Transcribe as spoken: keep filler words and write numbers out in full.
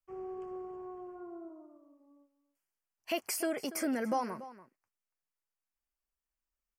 Häxor i tunnelbanan.